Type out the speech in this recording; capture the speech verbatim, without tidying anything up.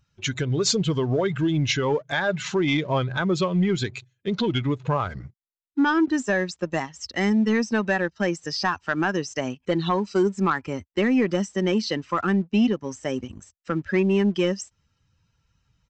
You can listen to The Roy Green Show ad-free on Amazon Music, included with Prime. Mom deserves the best, and there's no better place to shop for Mother's Day than Whole Foods Market. They're your destination for unbeatable savings, from premium gifts